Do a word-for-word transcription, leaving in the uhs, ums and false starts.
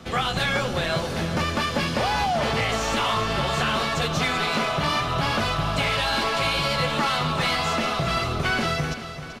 Brother Will. This song goes out to Judy. Dedicated from Vince.